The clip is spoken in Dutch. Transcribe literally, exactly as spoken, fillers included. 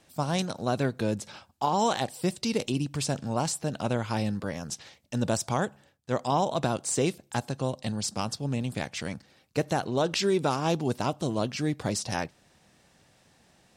fine leather goods, all at fifty to eighty percent less than other high-end brands. And the best part? They're all about safe, ethical, and responsible manufacturing. Get that luxury vibe without the luxury price tag.